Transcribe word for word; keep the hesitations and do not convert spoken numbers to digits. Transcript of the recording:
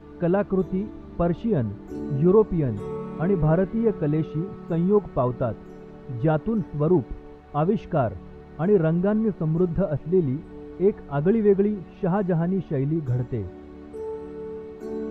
कलाकृती Persian, European आणि भारतीय कलेशी संयोग पावतात, ज्यातून स्वरूप, आविष्कार आणि रंगांनी समृद्ध असलेली एक आगळीवेगळी शहाजहानी शैली घडते.